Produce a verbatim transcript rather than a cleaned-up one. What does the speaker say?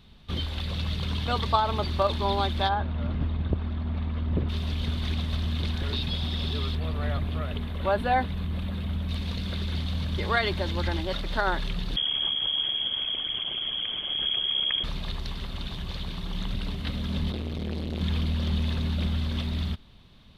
Feel the bottom of the boat going like that? There was one right out front. Was there? Get ready because we're going to hit the current.